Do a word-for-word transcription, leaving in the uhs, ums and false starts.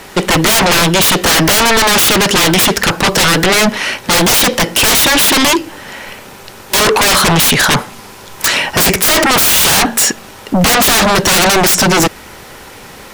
את הדם, להרגיש את האדם עם הנשבת, להרגיש את כפות הרגליים, להרגיש את הקשר שלי אל כוח המשיכה. אז זה קצת מופשט, בין שאנחנו מתארים בסטודיו,